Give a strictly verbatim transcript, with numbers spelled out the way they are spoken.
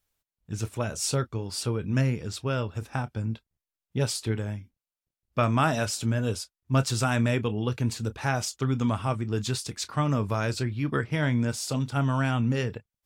is a flat circle, so it may as well have happened yesterday. By my estimate, as much as I am able to look into the past through the Mojave Logistics chronovisor, you were hearing this sometime around mid